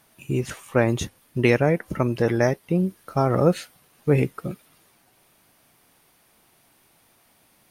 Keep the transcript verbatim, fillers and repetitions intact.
is French, derived from the Latin "carrus", vehicle.